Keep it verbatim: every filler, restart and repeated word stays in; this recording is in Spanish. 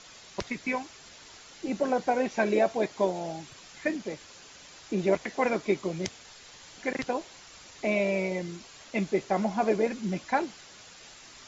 posición y por la tarde salía pues con gente. Y yo recuerdo que con este secreto eh, empezamos a beber mezcal.